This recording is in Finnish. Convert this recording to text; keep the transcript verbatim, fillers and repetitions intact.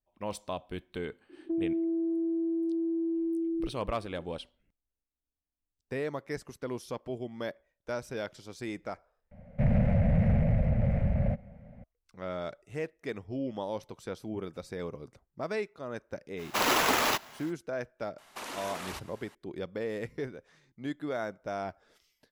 nostaa pyttyä, niin se on Brasilian vuosi. Teemakeskustelussa puhumme tässä jaksossa siitä öö, hetken huumaostoksia suurilta seuroilta. Mä veikkaan, että ei. Syystä, että A, niistä on opittu, ja B, nykyään tää